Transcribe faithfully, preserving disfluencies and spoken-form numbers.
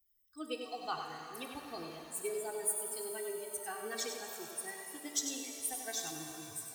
Jakkolwiek obawy, niepokoje związane z funkcjonowaniem dziecka w naszej placówce serdecznie ich zapraszamy do nas.